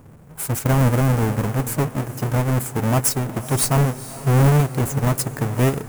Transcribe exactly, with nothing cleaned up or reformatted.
в реално време да обработва и да ти дава информация, и то само минималната информация къде